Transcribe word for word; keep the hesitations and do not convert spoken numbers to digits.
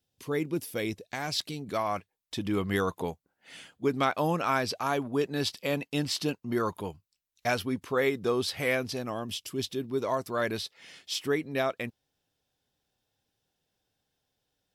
prayed with faith, asking God to do a miracle. With my own eyes, I witnessed an instant miracle. As we prayed, those hands and arms twisted with arthritis straightened out and